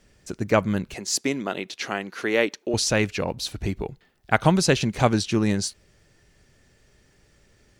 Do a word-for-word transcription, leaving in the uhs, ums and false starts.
that the government can spend money to try and create or save jobs for people. Our conversation covers Julian's